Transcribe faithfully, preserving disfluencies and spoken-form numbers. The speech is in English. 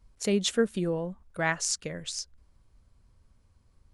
Sage for fuel, grass scarce.